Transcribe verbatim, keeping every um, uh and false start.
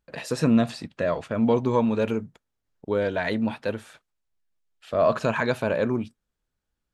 الاحساس النفسي بتاعه، فاهم؟ برضه هو مدرب ولعيب محترف، فاكتر حاجه فرقاله